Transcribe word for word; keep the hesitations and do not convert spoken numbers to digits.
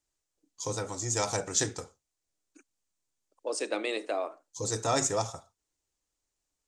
José Alfonsín se baja del proyecto. José también estaba. José estaba y se baja.